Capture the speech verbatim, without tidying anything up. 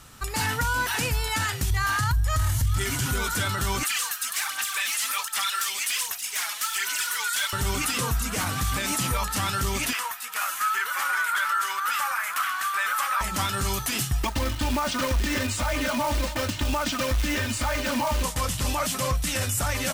Much roti inside your mouth, put too much roti inside your mouth, put too much roti inside your